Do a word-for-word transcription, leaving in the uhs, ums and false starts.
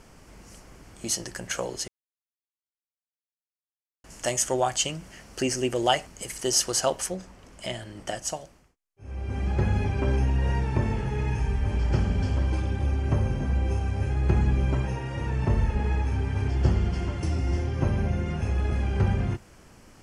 using the controls here. Thanks for watching. Please leave a like if this was helpful, and that's all.